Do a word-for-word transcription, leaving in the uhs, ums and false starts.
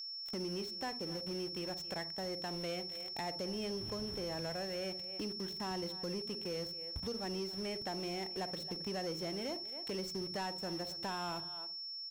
feminista, que en definitiva es tracta de també eh, tenir en compte a l'hora d'impulsar les polítiques d'urbanisme també la perspectiva de gènere, que les ciutats han d'estar